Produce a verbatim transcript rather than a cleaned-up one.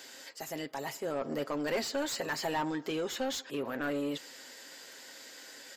Se hace en el Palacio de Congresos, en la sala multiusos y bueno, y